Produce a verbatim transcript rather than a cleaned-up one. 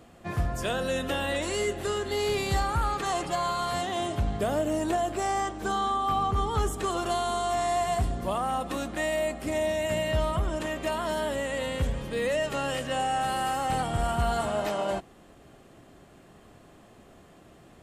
चल नई दुनिया में जाए, डर लगे तो मुस्कुराए, ख्वाब देखे और गाए बेवजह।